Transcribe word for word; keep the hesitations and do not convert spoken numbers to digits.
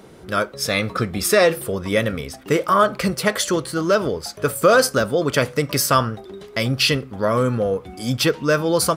No, same could be said for the enemies. They aren't contextual to the levels. The first level, which I think is some ancient Rome or Egypt level or something